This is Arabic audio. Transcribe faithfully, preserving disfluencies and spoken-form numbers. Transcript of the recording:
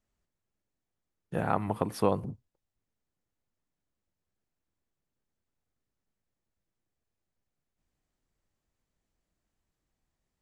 يا عم خلصان.